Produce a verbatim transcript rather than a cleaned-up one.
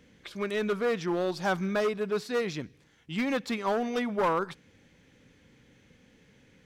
when individuals have made a decision. Unity only works